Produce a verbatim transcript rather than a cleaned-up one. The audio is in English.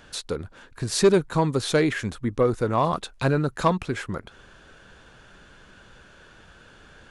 consider conversation to be both an art and an accomplishment.